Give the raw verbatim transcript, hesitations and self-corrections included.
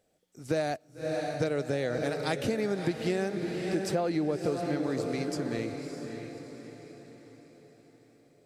that that are there. And I can't even begin to tell you what those memories mean to me.